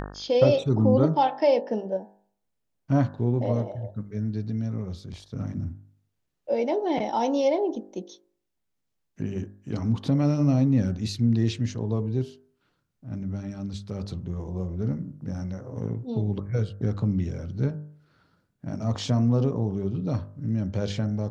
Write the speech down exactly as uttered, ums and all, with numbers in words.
Kaç Şey, Kuğulu yılında? Park'a yakındı. Heh, Kuğulu Park'a Ee, yakın. Benim dediğim yer orası işte, aynen. öyle mi? Aynı yere mi gittik? Ee, ya muhtemelen aynı yer. İsmi değişmiş olabilir. Yani ben yanlış da hatırlıyor olabilirim. Yani o Hı. Kuğulu'ya yakın bir yerde. Yani akşamları oluyordu da, bilmiyorum, Perşembe